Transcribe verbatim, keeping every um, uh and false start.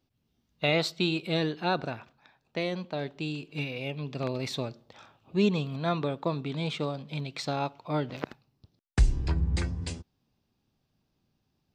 S T L Abra, ten thirty A M draw result. Winning number combination in exact order.